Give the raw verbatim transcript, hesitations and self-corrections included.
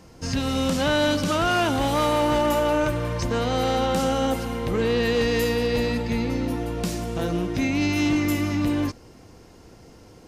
As soon as my heart stops breaking and feels